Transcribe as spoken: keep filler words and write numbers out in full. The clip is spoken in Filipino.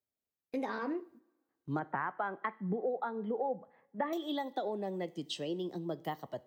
And um? Matapang at buo ang loob dahil ilang taon nang nagtitraining ang magkakapatid.